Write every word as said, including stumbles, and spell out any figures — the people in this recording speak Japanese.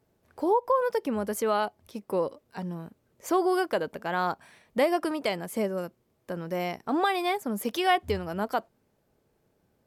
高校の時も私は結構あの総合学科だったから大学みたいな制度だったので、あんまりねその席替えっていうのがなかっ